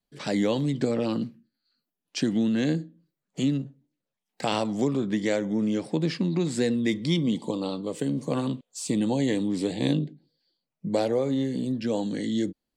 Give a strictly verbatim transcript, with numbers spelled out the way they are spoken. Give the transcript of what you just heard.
پیامی دارن چگونه این تحول و دگرگونی خودشون رو زندگی میکنن و فکر میکنن سینمای امروز هند برای این جامعه